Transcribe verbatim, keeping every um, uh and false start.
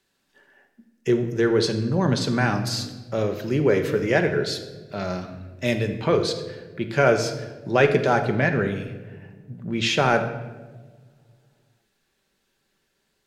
it, there was enormous amounts of leeway for the editors uh, and in post, because like a documentary, we shot